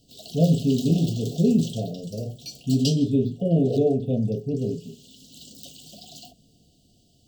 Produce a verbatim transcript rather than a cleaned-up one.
Once he leaves the priest, however, he loses all goaltender privileges.